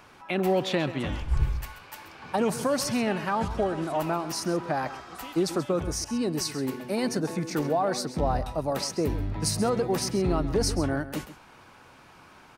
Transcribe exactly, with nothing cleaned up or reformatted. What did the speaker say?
and world champion. I know firsthand how important our mountain snowpack is for both the ski industry and to the future water supply of our state. The snow that we're skiing on this winter